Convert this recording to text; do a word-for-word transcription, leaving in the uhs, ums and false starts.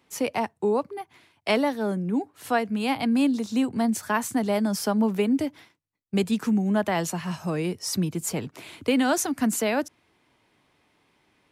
til at åbne allerede nu for et mere almindeligt liv, mens resten af landet så må vente med de kommuner, der altså har høje smittetal. Det er noget, som konservative